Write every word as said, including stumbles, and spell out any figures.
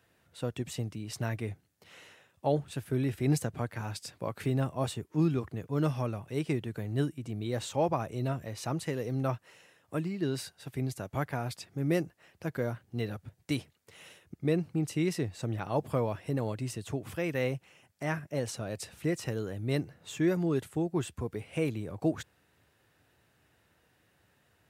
så dybsindige snakke. Og selvfølgelig findes der podcast, hvor kvinder også udelukkende underholder og ikke dykker ned i de mere sårbare ender af samtaleemner. Og ligeledes så findes der podcast med mænd, der gør netop det. Men min tese, som jeg afprøver hen over disse to fredage, er altså, at flertallet af mænd søger mod et fokus på behagelig og god